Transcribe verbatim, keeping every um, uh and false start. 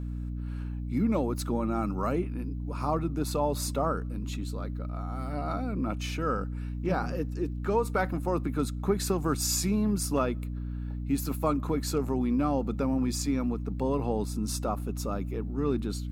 You know what's going on, right? And how did this all start? And she's like, I'm not sure. Yeah, it, it goes back and forth because Quicksilver seems like he's the fun Quicksilver we know, but then when we see him with the bullet holes and stuff, it's like it really just